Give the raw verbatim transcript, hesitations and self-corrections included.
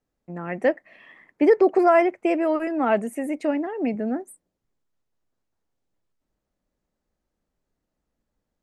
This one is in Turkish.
oynardık. Bir de dokuz aylık diye bir oyun vardı. Siz hiç oynar mıydınız?